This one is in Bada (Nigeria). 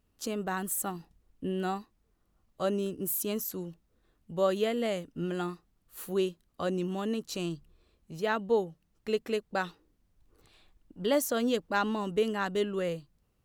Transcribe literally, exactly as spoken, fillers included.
Tienbasa, nno, oni-nsiensu, bo-yele-mlan, fue, oni-monie-tien, viabo, klekle-kpa. Blessor nye kpa mo be gha be lue